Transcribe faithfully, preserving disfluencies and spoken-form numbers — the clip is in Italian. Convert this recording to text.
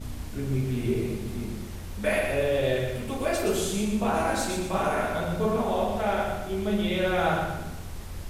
per i miei clienti. Beh, tutto questo si impara, si impara ancora una volta in maniera